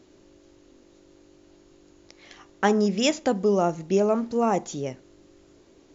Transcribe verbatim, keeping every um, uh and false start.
а невеста была в белом платье